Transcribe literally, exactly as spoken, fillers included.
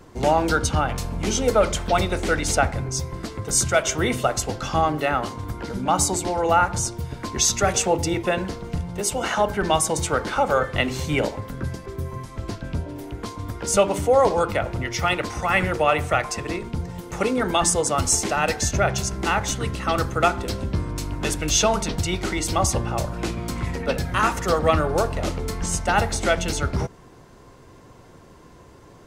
longer time, usually about twenty to thirty seconds. The stretch reflex will calm down. Your muscles will relax, your stretch will deepen. This will help your muscles to recover and heal. So before a workout, when you're trying to prime your body for activity, putting your muscles on static stretch is actually counterproductive. It's been shown to decrease muscle power. But after a run or workout, static stretches are great.